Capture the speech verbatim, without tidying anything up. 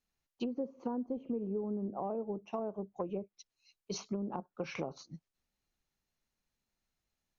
Dieses zwanzig Millionen Euro teure Projekt ist nun abgeschlossen.